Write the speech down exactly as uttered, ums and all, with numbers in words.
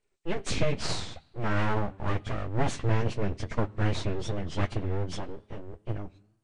it takes now like uh, risk management to corporations and executives and, and you know